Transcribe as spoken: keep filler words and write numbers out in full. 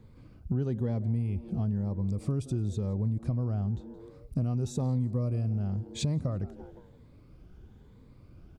really grabbed me on your album. The first is uh, When You Come Around, and on this song you brought in uh, Shankar to